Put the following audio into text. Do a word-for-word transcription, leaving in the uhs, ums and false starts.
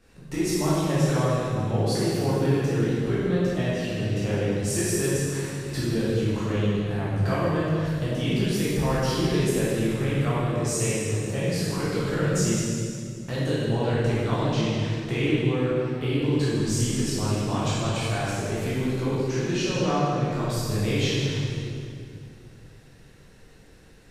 This money has gone mostly for military equipment and humanitarian assistance to the Ukraine um, government. And the interesting part here is that the Ukraine government is saying that thanks to cryptocurrencies and the modern technology, they were able to receive this money much, much faster. If you would go the traditional route when it comes to the nation,